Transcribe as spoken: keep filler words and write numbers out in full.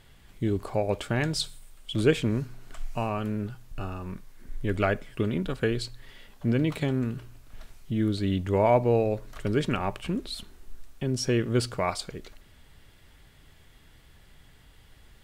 you call transition on um, your Glide Luna interface, and then you can use the drawable transition options and say with crossfade.